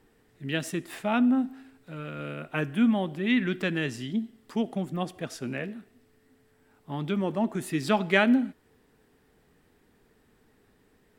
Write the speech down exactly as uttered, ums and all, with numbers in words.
Eh bien, cette femme euh, a demandé l'euthanasie pour convenance personnelle, en demandant que ses organes